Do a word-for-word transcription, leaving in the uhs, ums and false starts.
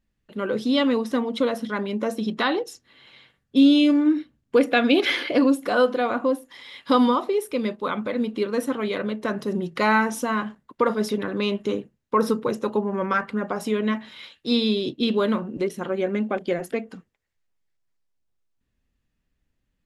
tecnología, me gustan mucho las herramientas digitales y mm, pues también he buscado trabajos home office que me puedan permitir desarrollarme tanto en mi casa, profesionalmente, por supuesto como mamá que me apasiona y, y bueno, desarrollarme en cualquier aspecto.